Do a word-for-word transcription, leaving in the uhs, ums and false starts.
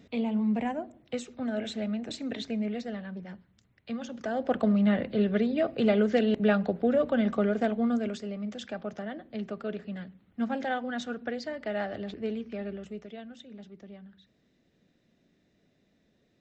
El alumbrado es uno de los elementos imprescindibles de la Navidad. Hemos optado por combinar el brillo y la luz del blanco puro con el color de algunos de los elementos que aportarán el toque original. No faltará alguna sorpresa que hará las delicias de los vitorianos y las vitorianas.